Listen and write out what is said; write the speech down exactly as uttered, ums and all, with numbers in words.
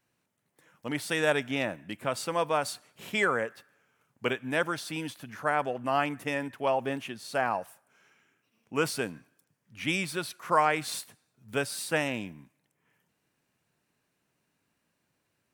Let me say that again, because some of us hear it, but it never seems to travel nine, ten, twelve inches south. Listen, Jesus Christ the same.